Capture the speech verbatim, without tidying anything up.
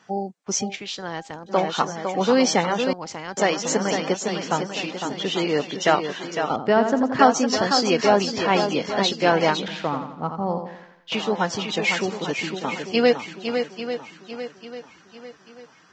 不不幸去世了，还是怎样都好，我都会想要说，我想要在这么一个地方居住，就是一个比较呃不要这么靠近城市，也不要离太远，但是比较凉爽，然后居住环境比较舒服的地方，因为因为因为因为因为因为因为